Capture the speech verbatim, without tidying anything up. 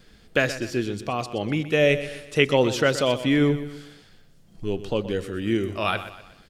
best decisions possible on meet day, take all the stress off you. A little plug there for you. Oh, I